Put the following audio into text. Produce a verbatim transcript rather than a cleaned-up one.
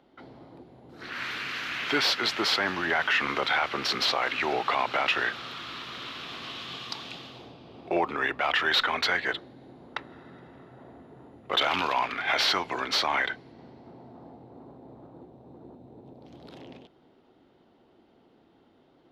This is the same reaction that happens inside your car battery. Ordinary batteries can't take it. But Amaron has silver inside.